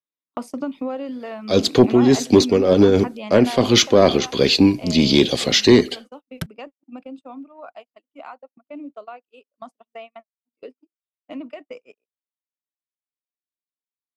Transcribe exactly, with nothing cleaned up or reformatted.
Als Populist muss man eine einfache Sprache sprechen, die jeder versteht.